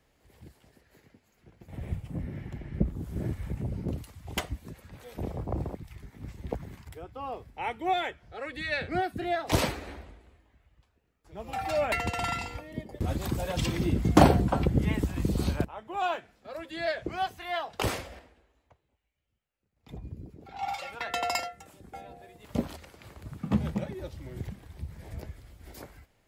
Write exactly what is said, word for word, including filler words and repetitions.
Готов! Огонь! Орудие! Выстрел! На пустой! Один снаряд заведи. Есть снаряд. Огонь! Орудие! Выстрел! Да я ж мой.